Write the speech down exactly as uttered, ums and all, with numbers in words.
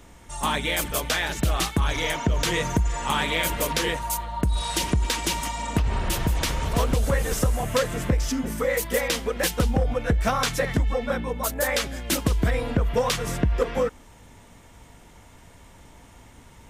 I am the master, I am the myth, I am the myth. Unawareness of my presence makes you fair game, but at the moment of contact you remember my name. Feel the pain of others, the burden